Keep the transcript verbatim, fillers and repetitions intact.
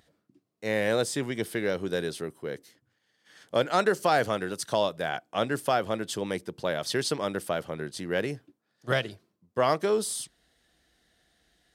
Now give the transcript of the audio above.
And let's see if we can figure out who that is real quick. An under five hundred, let's call it that. Under five hundreds who will make the playoffs. Here's some under five hundreds. You ready? Ready. Broncos,